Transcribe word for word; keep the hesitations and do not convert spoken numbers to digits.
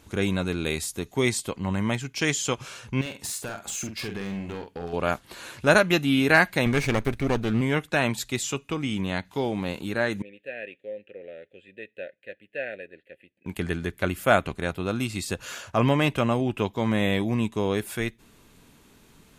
Ucraina dell'Est. Questo non è mai successo né sta succedendo ora. La rabbia di Iraq ha invece l'apertura del New York Times, che sottolinea come i raid militari contro la cosiddetta capitale del, cafi- del, del califfato creato dall'ISIS al momento hanno avuto come unico effetto